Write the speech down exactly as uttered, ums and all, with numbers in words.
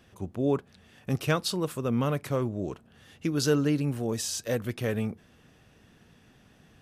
board and councillor for the Manukau ward. He was a leading voice advocating